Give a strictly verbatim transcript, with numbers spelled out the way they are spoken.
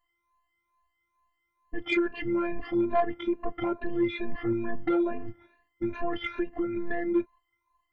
The church mindful how to keep a population from rebelling, enforce frequent mandatory